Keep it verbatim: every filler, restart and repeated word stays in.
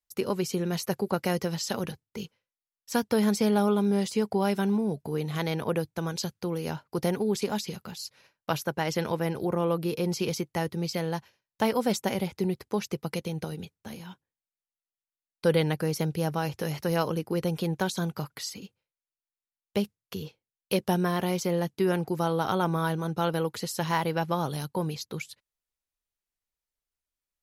ovisilmästä, kuka käytävässä odotti. Saattoihan siellä olla myös joku aivan muu kuin hänen odottamansa tulija, kuten uusi asiakas, vastapäisen oven urologi ensiesittäytymisellä tai ovesta erehtynyt postipaketin toimittaja. Todennäköisempiä vaihtoehtoja oli kuitenkin tasan kaksi. Pekki, epämääräisellä työnkuvalla alamaailman palveluksessa häärivä vaalea komistus,